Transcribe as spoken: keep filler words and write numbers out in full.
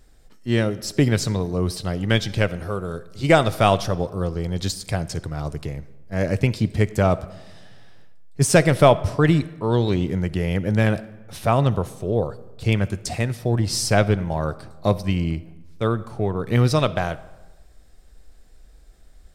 You know, speaking of some of the lows tonight, you mentioned Kevin Huerter. He got into foul trouble early, and it just kind of took him out of the game. I think he picked up his second foul pretty early in the game, and then foul number four came at the ten forty-seven mark of the third quarter, and it was on a bad